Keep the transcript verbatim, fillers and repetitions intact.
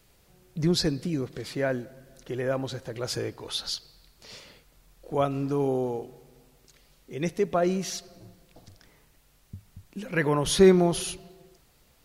de un sentido especial que le damos a esta clase de cosas. Cuando en este país reconocemos